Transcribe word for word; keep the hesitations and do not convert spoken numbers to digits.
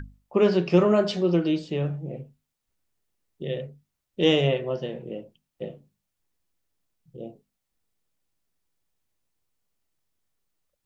그래서 결혼한 친구들도 있어요. 예, 예, 예, 예, 맞아요. 예, 예, 예.